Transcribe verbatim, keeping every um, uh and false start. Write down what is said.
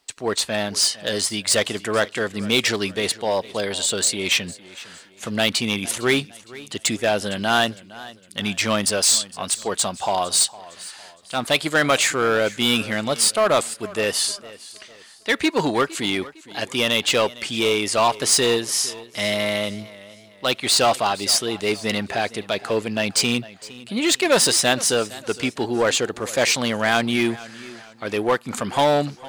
sports fans as the executive director of the Major League Baseball Players Association from nineteen eighty-three to two thousand nine, and he joins us on Sports on Pause. Tom, thank you very much for uh, being here, and let's start off with this. There are people who work for you at the N H L P A's offices, and like yourself, obviously, they've been impacted by COVID nineteen. Can you just give us a sense of the people who are sort of professionally around you? Are they working from home?